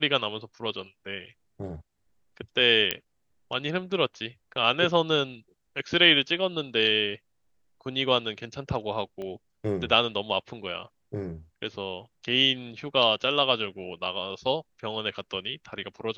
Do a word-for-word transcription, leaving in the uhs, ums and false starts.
소리가 나면서 부러졌는데 어. 그때 많이 힘들었지. 그 안에서는 엑스레이를 찍었는데 군의관은 괜찮다고 하고 근데 응, 나는 너무 아픈 거야. 응. 그래서 개인 휴가 잘라가지고 나가서 병원에 갔더니 다리가 부러졌